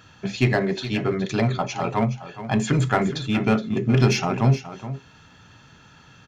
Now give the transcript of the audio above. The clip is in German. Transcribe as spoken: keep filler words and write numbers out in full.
ein Vierganggetriebe mit Lenkradschaltung, ein Fünfganggetriebe mit Mittelschaltung